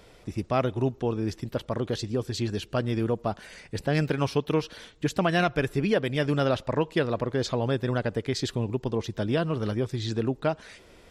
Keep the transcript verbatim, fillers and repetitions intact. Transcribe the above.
participar grupos de distintas parroquias y diócesis de España y de Europa están entre nosotros. Yo esta mañana percibía, venía de una de las parroquias, de la parroquia de Salomé, tenía una catequesis con el grupo de los italianos de la diócesis de Lucca.